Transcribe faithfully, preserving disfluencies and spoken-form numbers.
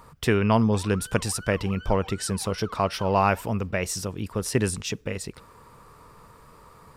to non-Muslims participating in politics and social cultural life on the basis of equal citizenship, basically.